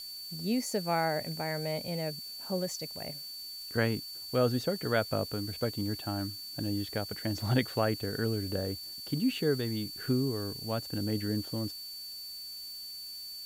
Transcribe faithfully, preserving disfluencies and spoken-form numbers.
use of our environment in a holistic way. Great. Well, as we start to wrap up and respecting your time, I know you just got off a transatlantic flight earlier today. Can you share maybe who or what's been a major influence?